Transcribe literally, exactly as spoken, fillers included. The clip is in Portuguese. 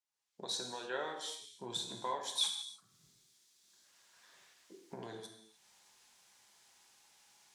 vão ser melhores os impostos. Muito.